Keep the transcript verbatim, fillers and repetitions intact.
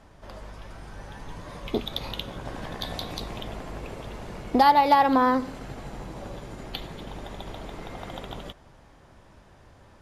Dar alarma.